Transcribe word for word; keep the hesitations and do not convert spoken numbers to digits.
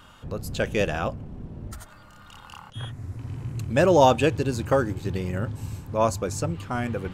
Let's check it out. Metal object that is a cargo container. Lost by some kind of a